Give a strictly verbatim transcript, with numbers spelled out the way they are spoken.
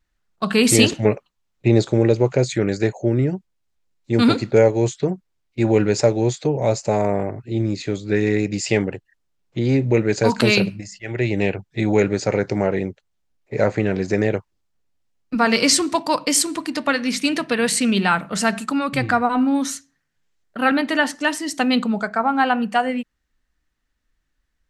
Ok, Tienes sí. como, tienes como las vacaciones de junio y un Ujú. poquito de agosto y vuelves a agosto hasta inicios de diciembre y vuelves a Ok. descansar diciembre y enero y vuelves a retomar en, eh, a finales de enero. Vale, es un poco, es un poquito pare- distinto, pero es similar. O sea, aquí como que Mm. acabamos. Realmente las clases también como que acaban a la mitad de diciembre